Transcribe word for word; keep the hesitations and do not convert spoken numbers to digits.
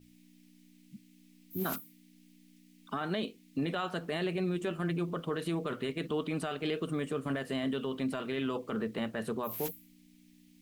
ना। हाँ नहीं, निकाल सकते हैं, लेकिन म्यूचुअल फंड के ऊपर थोड़ी सी वो करती है कि दो तीन साल के लिए कुछ म्यूचुअल फंड ऐसे हैं जो दो तीन साल के लिए लॉक कर देते हैं पैसे को आपको।